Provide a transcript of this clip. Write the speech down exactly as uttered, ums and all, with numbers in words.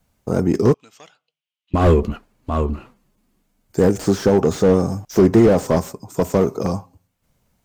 Er vi åbne for det? Meget åbne, meget åbne. Det er altid sjovt at så få idéer fra, fra folk og